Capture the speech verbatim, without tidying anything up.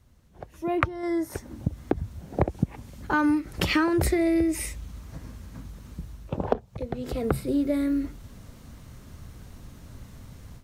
fridges, um, counters, if you can see them.